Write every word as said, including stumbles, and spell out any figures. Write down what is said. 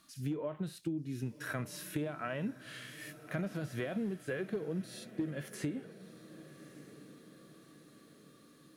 Wie ordnest du diesen Transfer ein? Kann das was werden mit Selke und dem F C?